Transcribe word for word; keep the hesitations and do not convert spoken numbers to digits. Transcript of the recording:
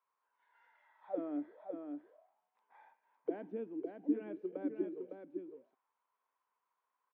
Uh, uh, baptism. Baptism. We're gonna have some baptism. Baptism.